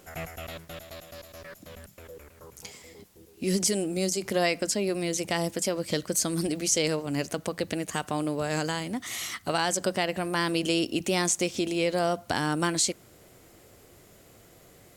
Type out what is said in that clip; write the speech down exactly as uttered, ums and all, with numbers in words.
यो जुन music रहेको छ यो music आएपछि अब खेलकुद सम्बन्धी विषय हो भनेर त पक्कै पनि थाहा पाउनुभयो होला हैन। अब आजको कार्यक्रममा हामीले इतिहासदेखि लिएर मानसिक